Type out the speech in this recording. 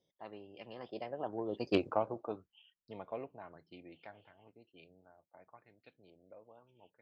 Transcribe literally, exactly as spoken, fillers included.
Tại vì em nghĩ là chị đang rất là vui về cái chuyện có thú cưng, nhưng mà có lúc nào mà chị bị căng thẳng về cái chuyện là phải có thêm trách nhiệm đối với một cái